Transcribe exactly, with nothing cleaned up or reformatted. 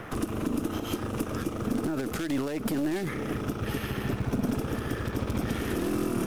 Another pretty lake in there.